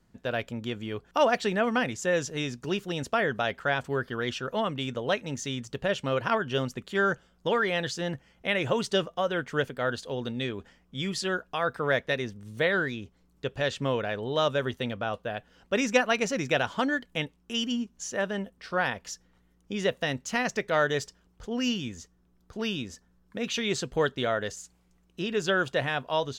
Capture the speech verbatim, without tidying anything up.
that I can give you. Oh, actually, never mind. He says he's gleefully inspired by Kraftwerk, Erasure, O M D, The Lightning Seeds, Depeche Mode, Howard Jones, The Cure, Laurie Anderson, and a host of other terrific artists, old and new. You, sir, are correct. That is very Depeche Mode. I love everything about that. But he's got, like I said, he's got one hundred eighty-seven tracks. He's a fantastic artist. Please, please, make sure you support the artists. He deserves to have all the